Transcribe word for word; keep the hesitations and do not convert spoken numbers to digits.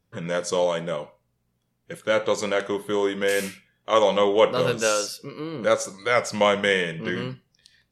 And that's all I know. If that doesn't echo Philly, man, I don't know what Nothing does. does. That's that's my man, dude. Mm-hmm.